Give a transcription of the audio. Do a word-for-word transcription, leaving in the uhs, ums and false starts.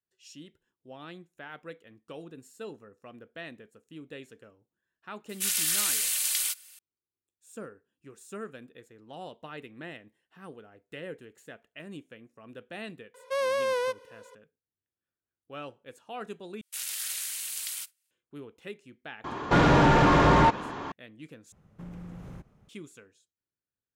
sheep, wine, fabric, and gold and silver from the bandits a few days ago. How can you deny it? Sir, your servant is a law-abiding man. How would I dare to accept anything from the bandits? Yu Ying protested. Well, it's hard to believe. We will take you back to and you can accusers.